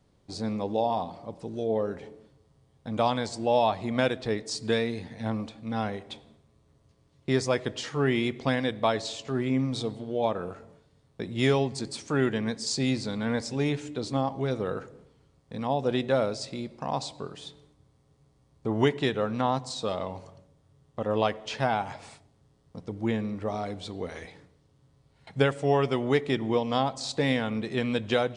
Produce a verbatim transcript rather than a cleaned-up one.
in the law of the Lord, and on his law he meditates day and night. He is like a tree planted by streams of water that yields its fruit in its season, and its leaf does not wither. In all that he does, he prospers. The wicked are not so, but are like chaff that the wind drives away. Therefore, the wicked will not stand in the judgment.